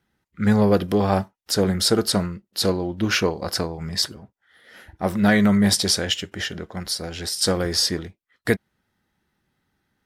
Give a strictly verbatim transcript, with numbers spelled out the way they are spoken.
Milovať Boha celým srdcom, celou dušou a celou mysľou. A na inom mieste sa ešte píše dokonca, že z celej sily. Keď